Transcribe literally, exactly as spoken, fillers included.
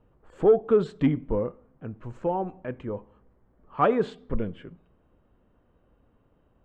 focus deeper, and perform at your highest potential.